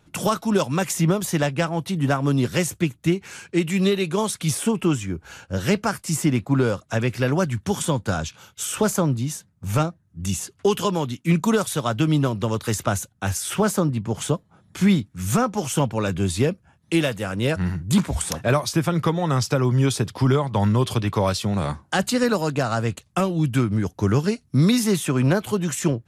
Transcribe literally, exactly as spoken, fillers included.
Trois couleurs maximum, c'est la garantie d'une harmonie respectée et d'une élégance qui saute aux yeux. Répartissez les couleurs avec la loi du pourcentage. soixante-dix, vingt, dix. Autrement dit, une couleur sera dominante dans votre espace à soixante-dix pour cent, puis vingt pour cent pour la deuxième, et la dernière, mmh. dix pour cent. Alors Stéphane, comment on installe au mieux cette couleur dans notre décoration là ? Attirez le regard avec un ou deux murs colorés, misez sur une introduction